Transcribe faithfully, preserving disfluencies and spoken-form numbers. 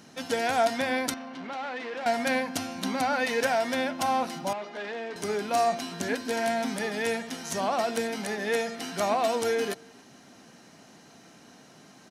Deme meyreme meyreme ah bakı bula deme zalimi gavri